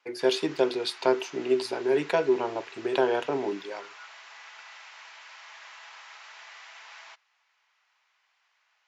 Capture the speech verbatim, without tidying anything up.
Exèrcit dels Estats Units d'Amèrica durant la Primera Guerra Mundial.